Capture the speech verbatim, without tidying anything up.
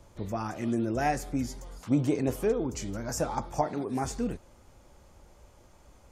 provide. And then the last piece, we get in the field with you. Like I said, I partner with my students.